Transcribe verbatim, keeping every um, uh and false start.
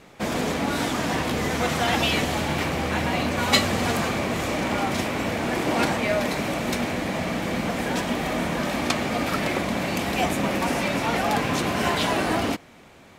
What's that mean?